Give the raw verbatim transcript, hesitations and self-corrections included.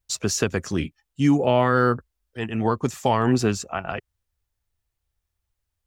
specifically. You are and, and work with farms as I,